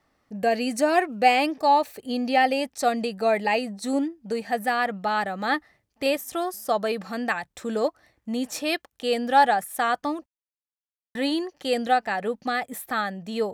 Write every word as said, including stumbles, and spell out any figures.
The reserve bank of इन्डियाले चण्डीगढलाई जुन दुई हजार बाह्रमा तेस्रो सबैभन्दा ठुलो निक्षेप केन्द्र र सातौँ ऋण केन्द्रका रूपमा स्थान दियो।